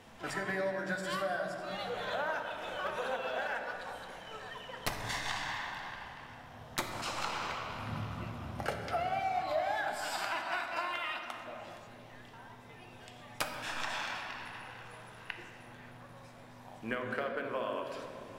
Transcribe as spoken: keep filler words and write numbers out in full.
It's going to be over just as fast. No cup involved.